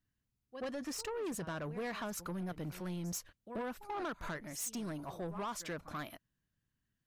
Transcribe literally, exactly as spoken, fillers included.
Whether the story is about a warehouse going up in flames or a former partner stealing a whole roster of clients,